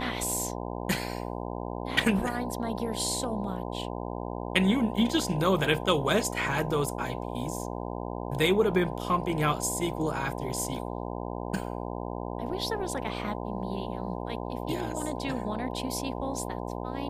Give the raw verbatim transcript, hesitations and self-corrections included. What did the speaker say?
Yes. That grinds my gears so much. And you you just know that if the West had those I Ps, they would have been pumping out sequel after sequel. I wish there was like a happy medium. Like if you yes. want to do one or two sequels, that's fine.